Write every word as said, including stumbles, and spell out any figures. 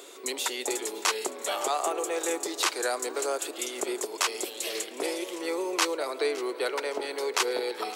Mimshi de Luke, Alone Pichikara, Member Fiki, Baby, Need Mew, Mew, and they Rubialone Menu Dwelly.